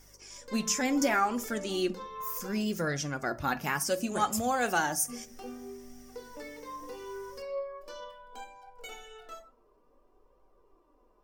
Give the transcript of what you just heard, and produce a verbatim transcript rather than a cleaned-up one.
We trimmed down for the free version of our podcast. So if you right. want more of us...